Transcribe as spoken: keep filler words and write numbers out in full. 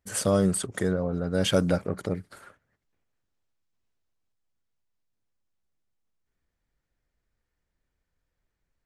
ساينس وكده، ولا ده شدك اكتر؟